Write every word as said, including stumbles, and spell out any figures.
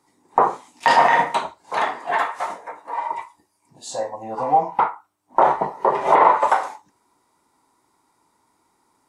The same on the other one.